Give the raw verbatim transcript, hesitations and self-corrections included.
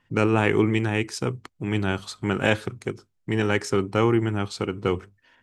ده اللي هيقول مين هيكسب ومين هيخسر من الآخر كده، مين اللي هيكسب الدوري مين هيخسر الدوري.